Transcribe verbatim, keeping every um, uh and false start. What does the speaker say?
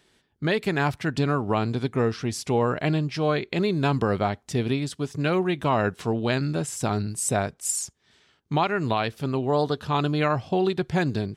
Make an after-dinner run to the grocery store and enjoy any number of activities with no regard for when the sun sets. Modern life and the world economy are wholly dependent